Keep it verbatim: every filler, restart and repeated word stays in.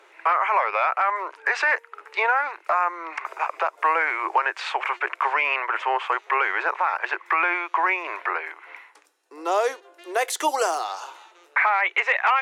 Uh, hello there. Um, is it, you know, um, that, that blue when it's sort of a bit green but it's also blue? Is it that? Is it blue, green, blue? No. Next caller. Hi, is it I